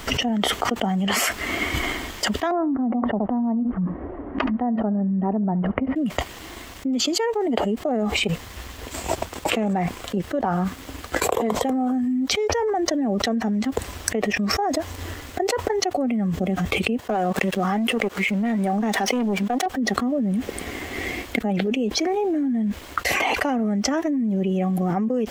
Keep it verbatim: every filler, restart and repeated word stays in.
추천한 그것도 아니라서 적당한 가격, 적당한 이쁨. 일단 저는 나름 만족했습니다. 근데 진짜로 보는 게 더 이뻐요, 확실히. 결말 이쁘다. 별점은 칠 점 만점에 오 점 삼 점? 그래도 좀 후하죠? 반짝반짝거리는 모래가 되게 이뻐요. 그래도 안쪽에 보시면 영상 자세히 보시면 반짝반짝 하거든요. 내가 유리에 찔리면은 날카로운 작은 유리 이런 거 안 보일